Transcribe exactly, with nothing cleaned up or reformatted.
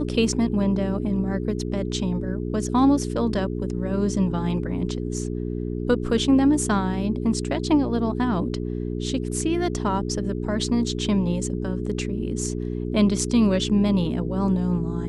casement window in Margaret's bedchamber was almost filled up with rose and vine branches, but pushing them aside and stretching a little out, she could see the tops of the parsonage chimneys above the trees, and distinguish many a well-known line.